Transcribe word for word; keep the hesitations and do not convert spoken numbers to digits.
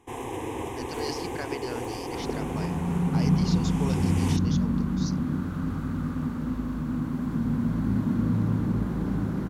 Metro jezdí pravidelněji než tramvaje a i ty jsou spolehlivější než autobusy.